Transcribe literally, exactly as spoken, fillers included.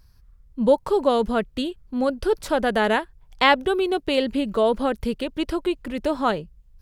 বক্ষগহ্বরটি মধ্যচ্ছদা দ্বারা অ্যাবডোমিনোপেলভিক গহ্বর থেকে পৃথকীকৃত হয়।